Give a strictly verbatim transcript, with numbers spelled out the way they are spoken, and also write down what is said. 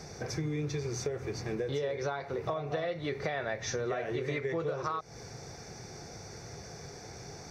Two inches of surface, and that's yeah, it. exactly. On that you can actually, yeah, like if you put a half.